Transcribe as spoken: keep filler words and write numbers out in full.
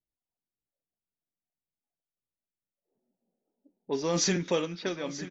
O zaman senin paranı çalıyorum.